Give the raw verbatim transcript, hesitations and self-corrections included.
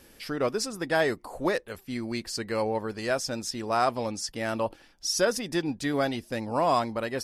Trudeau, this is the guy who quit a few weeks ago over the S N C Lavalin scandal, says he didn't do anything wrong, but I guess